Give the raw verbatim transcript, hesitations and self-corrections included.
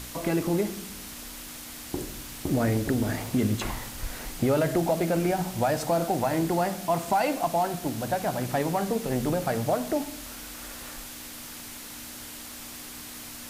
क्या लिखोगे, Y into Y, ये लीजिए, ये वाला टू कॉपी कर लिया, वाई स्क्वायर को वाई इंटू वाई, और फाइव अपॉन टू बचा क्या भाई, फाइव अपॉन टू, तो इंटू में फाइव अपॉन टू।